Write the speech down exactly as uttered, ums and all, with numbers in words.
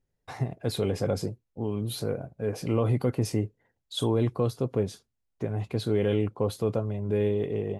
Suele ser así. O sea, es lógico que si sube el costo, pues tienes que subir el costo también de,